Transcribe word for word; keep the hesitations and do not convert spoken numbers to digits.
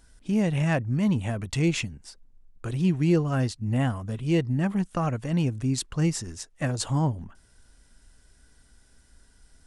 He had had many habitations, but he realized now that he had never thought of any of these places as home.